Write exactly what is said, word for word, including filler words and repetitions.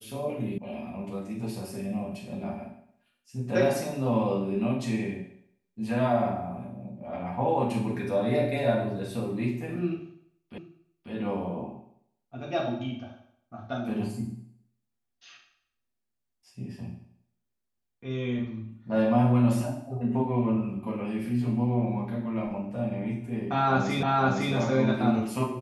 sol y bueno, a un ratito se hace de noche. A la- se estará Eh, haciendo de noche ya a las ocho porque todavía queda luz de sol, ¿viste? mm, Pero, acá queda poquita, bastante pero poco. sí, sí, sí. Eh, Además, Buenos Aires, un poco con, con los edificios, un poco como acá con la montaña, ¿viste? ah, Cuando sí, se, cuando sí, se no va se ve cogiendo el nada. sol.